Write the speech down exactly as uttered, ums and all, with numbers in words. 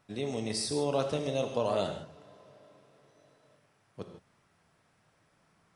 علمني السورة من القرآن.